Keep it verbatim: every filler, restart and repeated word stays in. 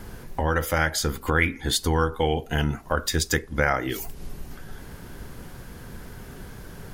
artifacts of great historical and artistic value.